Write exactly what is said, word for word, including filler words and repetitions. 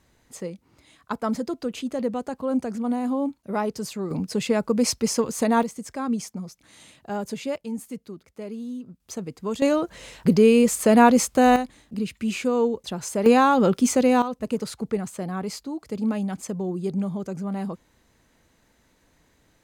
A tam se to točí ta debata kolem takzvaného writer's room, což je jakoby spiso- scenaristická místnost, uh, což je institut, který se vytvořil, kdy scenaristé, když píšou třeba seriál, velký seriál, tak je to skupina scenaristů, který mají nad sebou jednoho takzvaného